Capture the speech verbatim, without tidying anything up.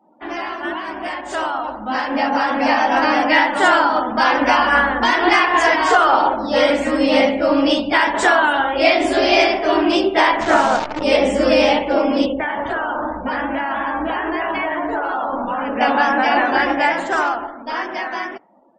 Bangga, bangga, ragazzo, bangga, bangga, caccio, Jezu je tu mi taccio, Jezu je tu mi taccio, Jezu je tu mi taccio, bangga, bangga, ragazzo, bangga, bangga, ragazzo, bangga, bangga.